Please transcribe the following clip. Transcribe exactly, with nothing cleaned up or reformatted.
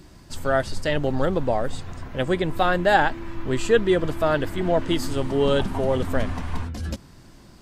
for our sustainable marimba bars, and if we can find that, we should be able to find a few more pieces of wood for the frame.